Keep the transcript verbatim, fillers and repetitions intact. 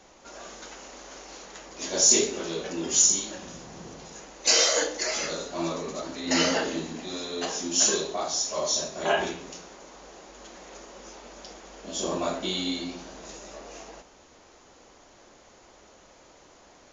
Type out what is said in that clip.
Terima kasih kepada pengurusi Honorable Bakri dan juga future past kawasan Taipei. Yang saya hormati